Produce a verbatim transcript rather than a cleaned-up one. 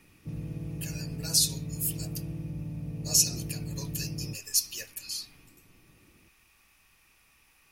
Calambrazo o flato, vas a mi camarote y me despiertas.